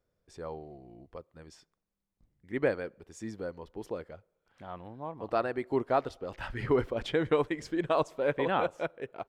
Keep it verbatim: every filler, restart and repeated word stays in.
Es jau pat nevis gribēju, bet es izvēmos puslaikā. Jā, nu, normāli. Un tā nebija, kur katra spēle. Tā bija UEFA Champions League fināls spēle. Fināls? Jā.